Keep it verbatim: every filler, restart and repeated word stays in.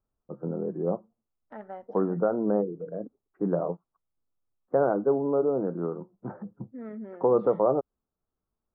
adını veriyor. Evet. O yüzden meyve, pilav. Genelde bunları öneriyorum. Hı hı. Çikolata falan